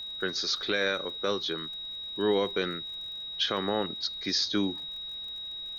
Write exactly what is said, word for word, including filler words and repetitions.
Princess Claire of Belgium, grew up in Chaumont-Gistoux.